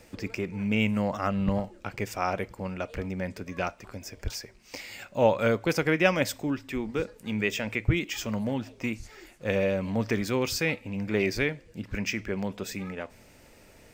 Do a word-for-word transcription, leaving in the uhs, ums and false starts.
che meno hanno a che fare con l'apprendimento didattico in sé per sé. Oh, eh, questo che vediamo è SchoolTube, invece anche qui ci sono molti, eh, molte risorse in inglese, il principio è molto simile.